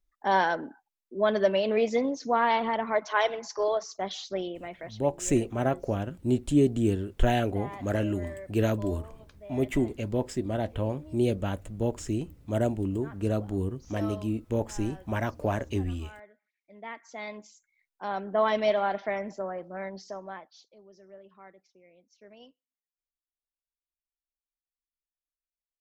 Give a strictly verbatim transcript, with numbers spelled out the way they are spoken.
Um, one of the main reasons why I had a hard time in school, especially my freshman boxi year. Boxi marakwar nitie dier triangle maralum girabur. Mochung e boxi maratong ni e bath boxi marambulu girabur manigi boxi marakwar ewiye. In that sense, um, though I made a lot of friends, though I learned so much, it was a really hard experience for me.